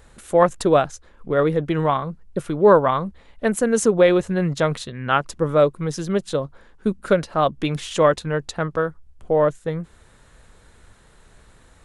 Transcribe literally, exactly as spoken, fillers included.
forth to us where we had been wrong, if we were wrong, and send us away with an injunction not to provoke Missus Mitchell, who couldn't help being short in her temper, poor thing.